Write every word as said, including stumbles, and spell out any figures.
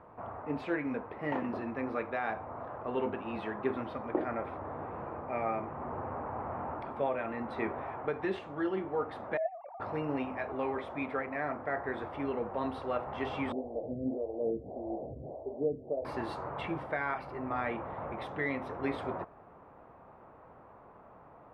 inserting the pins and things like that a little bit easier. It gives them something to kind of um, fall down into. But this really works better cleanly at lower speeds right now. In fact, there's a few little bumps left just using the low speed. The drill press is too fast in my experience, at least with the